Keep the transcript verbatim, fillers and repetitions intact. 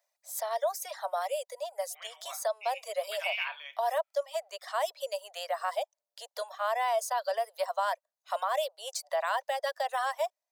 सालों से हमारे इतने नजदीकी संबंध रहे हैं और अब तुम्हें दिखाई भी नहीं दे रहा है कि तुम्हारा ऐसा गलत व्यवहार हमारे बीच दरार पैदा कर रहा है।